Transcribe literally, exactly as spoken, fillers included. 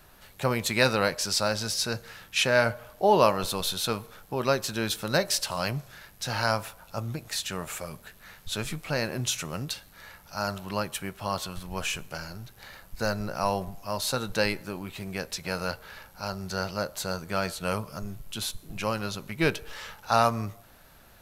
coming together exercises to share all our resources. So what we'd like to do is for next time to have a mixture of folk. So if you play an instrument and would like to be a part of the worship band, then I'll I'll set a date that we can get together and uh, let uh, the guys know and just join us. It'd be good. Um,